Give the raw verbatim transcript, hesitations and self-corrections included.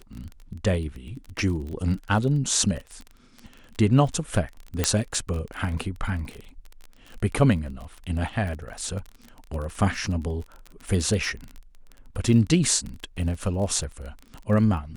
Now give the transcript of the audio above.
Davy, Joule and Adam Smith did not affect this expert hanky-panky, becoming enough in a hairdresser or a fashionable physician, but indecent in a philosopher or a man